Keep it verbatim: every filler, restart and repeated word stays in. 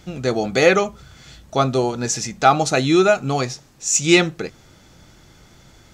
de bombero, cuando necesitamos ayuda. No, es siempre.